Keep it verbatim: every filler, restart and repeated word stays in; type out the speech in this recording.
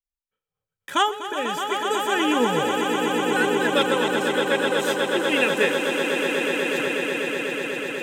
勘弁してくださいよ。なんでまた私が高田氏になんて。